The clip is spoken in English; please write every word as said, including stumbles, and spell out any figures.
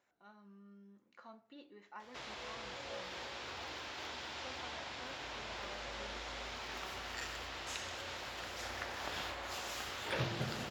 um, compete with other people instead. So for that first day, I was really